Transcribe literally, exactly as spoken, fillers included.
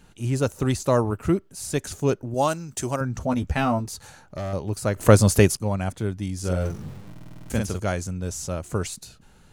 He's a three-star recruit, six foot one, two hundred twenty pounds. Uh, looks like Fresno State's going after these uh, defensive guys in this uh, first